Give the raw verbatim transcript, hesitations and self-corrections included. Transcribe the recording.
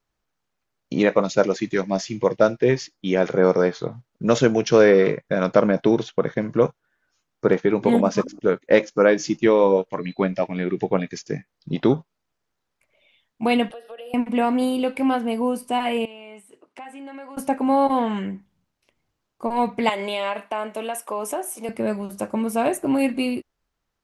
ir a conocer los sitios más importantes y alrededor de eso. No soy mucho de, de anotarme a tours, por ejemplo. Prefiero un poco más Ujú. explo- explorar el sitio por mi cuenta o con el grupo con el que esté. ¿Y tú? Bueno, pues por ejemplo, a mí lo que más me gusta es, casi no me gusta como, como planear tanto las cosas, sino que me gusta, como sabes, como ir